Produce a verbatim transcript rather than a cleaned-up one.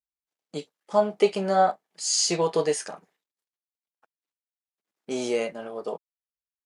一般的な仕事ですか？いいえ、なるほど。